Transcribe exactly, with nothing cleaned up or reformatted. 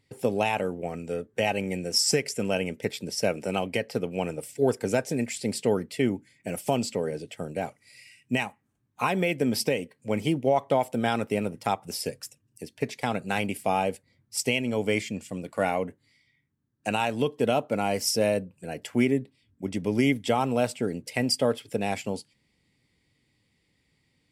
the latter one, the batting in the sixth and letting him pitch in the seventh. And I'll get to the one in the fourth because that's an interesting story too, and a fun story as it turned out. Now, I made the mistake when he walked off the mound at the end of the top of the sixth. His pitch count at ninety-five, standing ovation from the crowd. And I looked it up and I said, and I tweeted, would you believe Jon Lester in ten starts with the Nationals